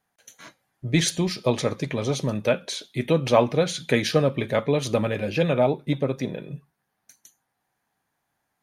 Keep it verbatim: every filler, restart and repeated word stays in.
Vistos els articles esmentats i tots altres que hi són aplicables de manera general i pertinent.